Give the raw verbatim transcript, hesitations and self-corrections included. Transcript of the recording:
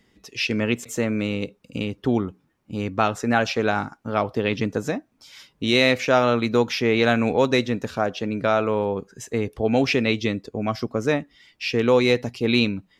שמריץ טול בארסנל של הראוטר אייג'נט הזה. יהיה אפשר לדאוג שיהיה לנו עוד אייג'נט אחד שנקרא לו פרומושן אייג'נט או משהו כזה, שלא יהיה את הכלים